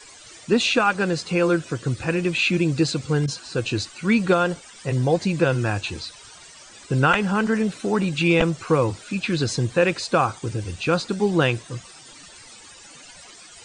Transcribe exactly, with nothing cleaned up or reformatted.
This shotgun is tailored for competitive shooting disciplines such as three-gun and multi-gun matches. The nine forty G M Pro features a synthetic stock with an adjustable length of